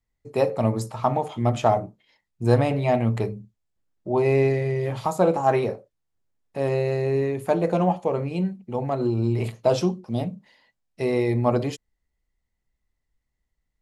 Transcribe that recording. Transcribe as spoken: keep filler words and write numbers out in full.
ستات كانوا بيستحموا في حمام شعبي زمان يعني وكده، وحصلت حريقة. آه، فاللي كانوا محترمين اللي هم اللي اختشوا تمام، آه، ما رضيوش